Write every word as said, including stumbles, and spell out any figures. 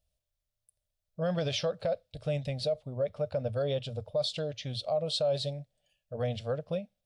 Remember the shortcut to clean things up. We right-click on the very edge of the cluster, choose Auto Sizing, Arrange Vertically.